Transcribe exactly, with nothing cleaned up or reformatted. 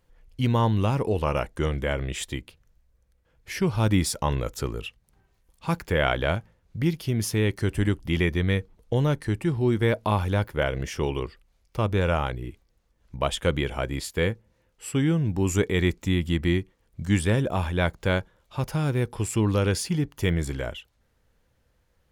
imamlar olarak göndermiştik. Şu hadis anlatılır. Hak Teâlâ, bir kimseye kötülük diledi mi, ona kötü huy ve ahlak vermiş olur. Taberani. Başka bir hadiste, suyun buzu erittiği gibi, güzel ahlakta hata ve kusurları silip temizler.